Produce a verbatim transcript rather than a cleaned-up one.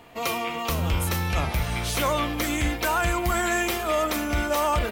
Show me thy way, oh Lord.